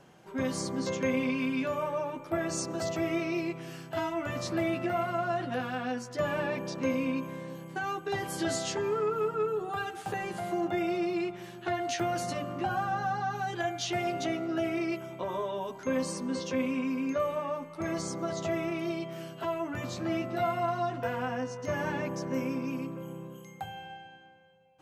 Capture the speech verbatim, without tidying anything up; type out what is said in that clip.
Christmas tree, oh Christmas tree, how richly God has decked thee. Thou bidst us true and faithful be, and trust in God unchangingly. Oh Christmas tree, oh Christmas tree, how richly God has decked thee.